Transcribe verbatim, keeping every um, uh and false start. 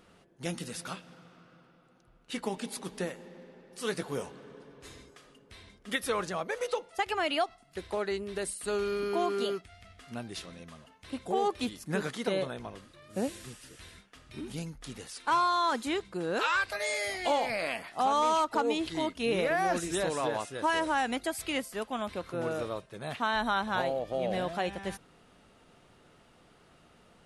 元気ですか？飛行機作って連れてこよう。月曜オリジンはベンビーとさっきもいるよペコリンです。飛行機なんでしょうね今の。飛行機作ってなんか聞いたことない今の。え元気ですか？ああ塾？あーとねーああ紙飛行機。イエス空ははいはいめっちゃ好きですよこの曲。曇り空ってね。はいはいはい夢を書いたです。